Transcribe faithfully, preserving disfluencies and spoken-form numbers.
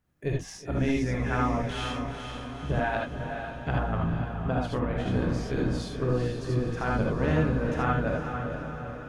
it's amazing how much that um, mass formation is, is related to the time that we're in and the time that